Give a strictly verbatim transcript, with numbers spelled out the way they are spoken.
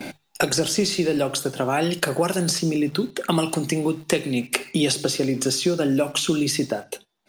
Exercici de llocs de treball que guarden similitud amb el contingut tècnic i especialització del lloc sol·licitat.